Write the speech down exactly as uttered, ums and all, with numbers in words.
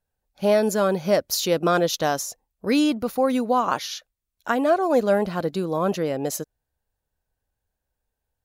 Hands on hips, she admonished us. Read before you wash. I not only learned how to do laundry at Missus